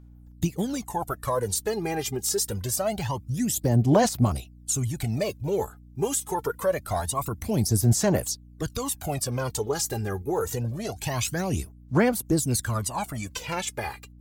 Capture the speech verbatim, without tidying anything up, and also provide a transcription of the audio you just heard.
The only corporate card and spend management system designed to help you spend less money so you can make more. Most corporate credit cards offer points as incentives, but those points amount to less than their worth in real cash value. Ramps business cards offer you cash back,